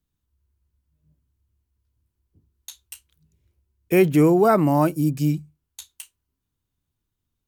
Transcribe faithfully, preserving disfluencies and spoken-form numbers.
Ejò wà mọ́ igi.